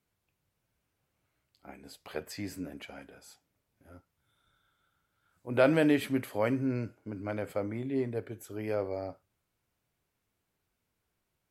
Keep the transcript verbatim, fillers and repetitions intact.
eines präzisen Entscheiders. Ja. Und dann, wenn ich mit Freunden, mit meiner Familie in der Pizzeria war,